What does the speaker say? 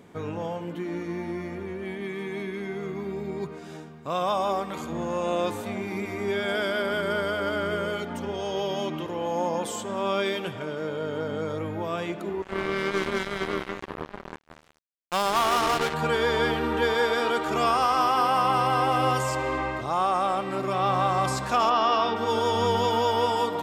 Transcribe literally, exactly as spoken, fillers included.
long dew an chwathiet o dros ein herwau gwir ar cryndir cras gan ras cawod